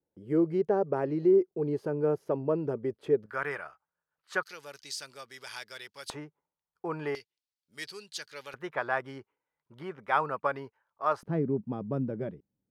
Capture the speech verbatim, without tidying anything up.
योगिता बालीले उनीसँग सम्बन्ध विच्छेद गरेर चक्रवर्तीसँग विवाह गरेपछि उनले मिथुन चक्रवर्तीका लागि गीत गाउन पनि अस्थायी रूपमा बन्द गरे।